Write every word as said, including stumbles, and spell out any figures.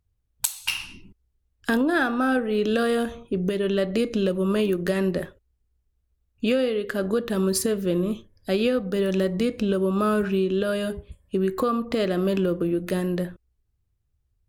Anga ma ori loyo i bedo ladit lobo me Uganda? Yoweri Kaguta Museveni aye obedo ladit lobo ma ori loyo i wi kom tela me lobo Uganda.